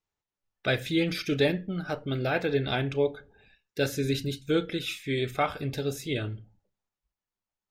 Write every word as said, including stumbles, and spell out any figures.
Bei vielen Studenten hat man leider den Eindruck, dass sie sich nicht wirklich für ihr Fach interessieren.